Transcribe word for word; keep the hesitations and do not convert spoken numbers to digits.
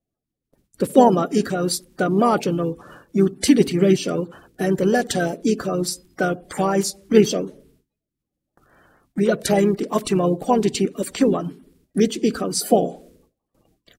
The former equals the marginal utility ratio, and the latter equals the price ratio. We obtain the optimal quantity of Q one, which equals four.